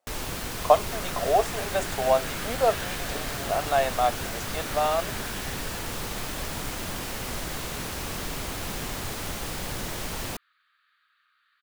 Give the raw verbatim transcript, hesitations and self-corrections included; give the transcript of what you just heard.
konnten die großen Investoren, die überwiegend in diesen Anleihenmarkt investiert waren,